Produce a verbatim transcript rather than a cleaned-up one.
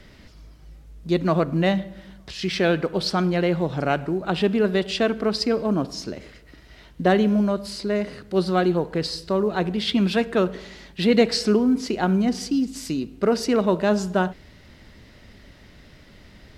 Jednoho dne přišel do osamělého hradu a že byl večer, prosil o nocleh. Dali mu nocleh, pozvali ho ke stolu a když jim řekl, že jde k slunci a měsíci, prosil ho gazda,